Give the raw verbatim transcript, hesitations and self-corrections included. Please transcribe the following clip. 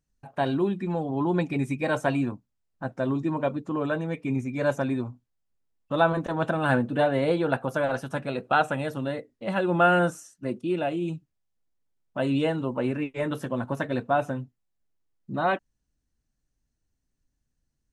hasta el último volumen que ni siquiera ha salido, hasta el último capítulo del anime que ni siquiera ha salido. Solamente muestran las aventuras de ellos, las cosas graciosas que les pasan, eso, ¿no? Es es algo más de chill ahí, para ir viendo, para ir riéndose con las cosas que les pasan. Nada